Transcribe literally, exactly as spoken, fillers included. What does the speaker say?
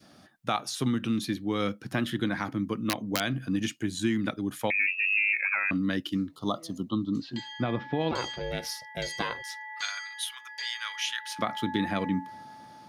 that some redundancies were potentially going to happen, but not when, and they just presumed that they would fall on making collective redundancies. Now, the fallout from this is that um, some of the P and O ships have actually been held in